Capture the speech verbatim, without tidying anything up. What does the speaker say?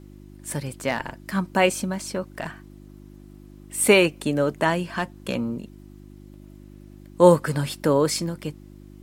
それじゃあ乾杯しましょうか。世紀の大発見に多くの人を押しのけ